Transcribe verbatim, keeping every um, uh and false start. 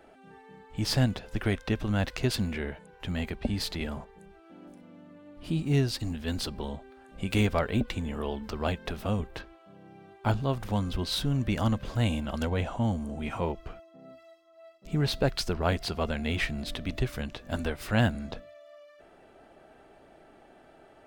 He sent the great diplomat Kissinger to make a peace deal. He is invincible. He gave our eighteen-year-old the right to vote. Our loved ones will soon be on a plane on their way home, we hope. He respects the rights of other nations to be different and their friend.